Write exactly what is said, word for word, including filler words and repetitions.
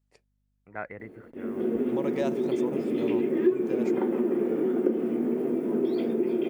لا يا ريت اختيارات. المرة الجاية على فكرة مش هاقول لك اختيارات، أنت شوف.